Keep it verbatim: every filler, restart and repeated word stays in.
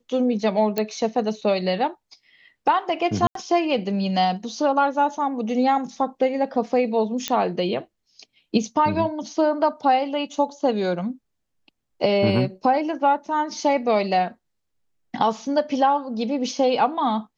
durmayacağım. Oradaki şefe de söylerim. Ben de Hı geçen hı. şey yedim yine. Bu sıralar zaten bu dünya mutfaklarıyla kafayı bozmuş haldeyim. Hı hı. İspanyol mutfağında paella'yı çok seviyorum. Hı hı. Ee, paella zaten şey böyle aslında pilav gibi bir şey ama